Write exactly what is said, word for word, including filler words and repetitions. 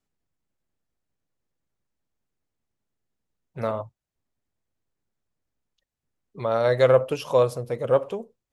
نعم. ما جربتوش خالص، انت جربته؟